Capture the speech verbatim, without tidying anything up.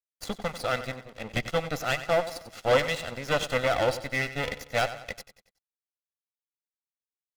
zukunftsorientierten Entwicklung des Einkaufs und freue mich, an dieser Stelle ausgewählte Experten